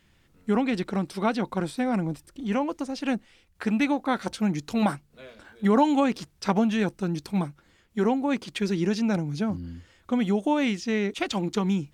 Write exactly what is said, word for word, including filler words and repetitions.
이런 게 이제 그런 두 가지 역할을 수행하는 건데 이런 것도 사실은 근대 국가가 갖추는 유통망 네, 네. 이런 거에 기, 자본주의 어떤 유통망 이런 거에 기초해서 이루어진다는 거죠. 음. 그러면 요거의 이제 최정점이